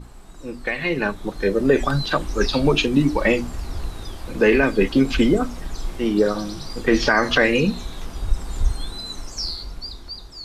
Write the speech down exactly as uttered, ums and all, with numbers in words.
Ừ, cái hay là một cái vấn đề quan trọng ở trong mỗi chuyến đi của em, đấy là về kinh phí á. Thì ờ, cái giá vé